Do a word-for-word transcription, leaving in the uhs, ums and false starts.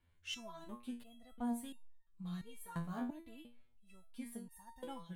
શું આરોગ્ય કેન્દ્ર પાસે મારી સારવાર માટે યોગ્ય સંસાધનો